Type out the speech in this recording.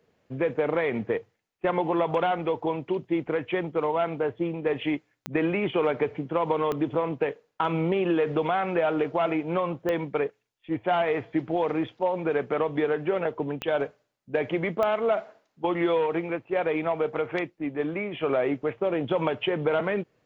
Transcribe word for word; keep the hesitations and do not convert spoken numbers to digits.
deterrente. Stiamo collaborando con tutti i trecentonovanta sindaci dell'isola che si trovano di fronte a mille domande alle quali non sempre si sa e si può rispondere per ovvie ragioni, a cominciare da chi vi parla. Voglio ringraziare i nove prefetti dell'isola, i questori, insomma c'è veramente